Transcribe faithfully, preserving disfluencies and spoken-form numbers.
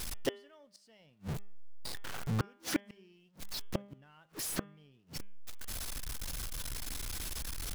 There's an old saying, good for thee, but not for me.